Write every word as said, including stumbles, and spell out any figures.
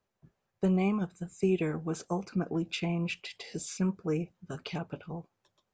The name of the theatre was ultimately changed to simply The Capitol.